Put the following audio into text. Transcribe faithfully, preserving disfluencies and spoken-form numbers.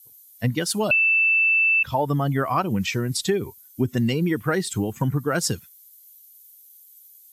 And guess what? Call them on your auto insurance too with the Name Your Price tool from Progressive.